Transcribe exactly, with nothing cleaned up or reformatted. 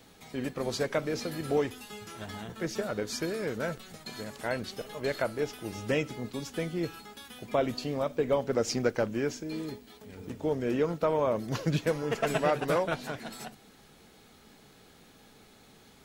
servir para você a cabeça de boi. Uhum. Eu pensei, ah, deve ser, né? Tem a carne, ver a cabeça com os dentes, com tudo, você tem que, com o palitinho lá, pegar um pedacinho da cabeça e, e comer. E eu não estava um dia muito animado, não.